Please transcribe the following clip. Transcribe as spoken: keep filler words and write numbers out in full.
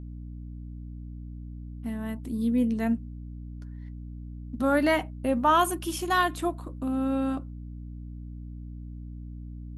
Evet, iyi bildin. Böyle e, bazı kişiler çok